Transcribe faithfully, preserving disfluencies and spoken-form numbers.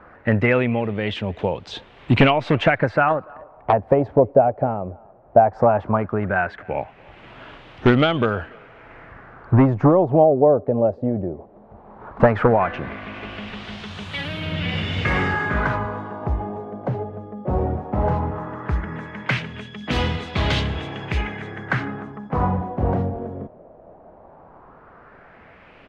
and daily motivational quotes. You can also check us out at facebook.com backslash Mike Lee Basketball. Remember, these drills won't work unless you do. Thanks for watching.